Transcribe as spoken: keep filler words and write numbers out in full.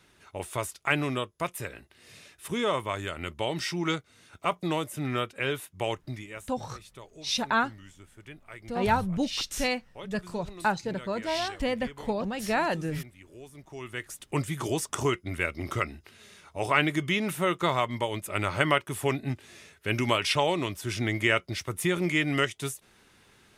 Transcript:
auf fast hundert Parzellen. Früher war hier eine Baumschule. Ab neunzehnhundertelf bauten die ersten Richter Obst und Gemüse für den eigenen היה בוק שתי דקות. אה, שתי דקות היה? שתי דקות. אומייגאד. Wie Rosenkohl wächst und wie groß Kröten werden können. Auch einige Bienenvölker haben bei uns eine Heimat gefunden. Wenn du mal schauen und zwischen den Gärten spazieren gehen möchtest,